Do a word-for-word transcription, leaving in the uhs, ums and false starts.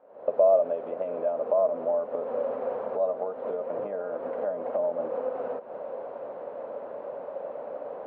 The bottom, they'd be hanging down the bottom more, but a lot of work to do up in here, repairing comb and